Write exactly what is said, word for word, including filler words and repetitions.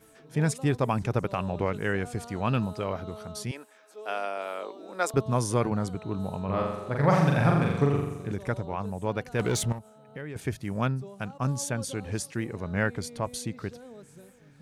في ناس كتير طبعا كتبت عن موضوع الاريا واحد وخمسين المنطقة واحد وخمسين، آه وناس بتنظر وناس بتقول مؤامرات، لكن واحد من أهم الكتب اللي اتكتبوا عن الموضوع ده كتاب اسمه Area واحد وخمسين An Uncensored History of America's Top Secret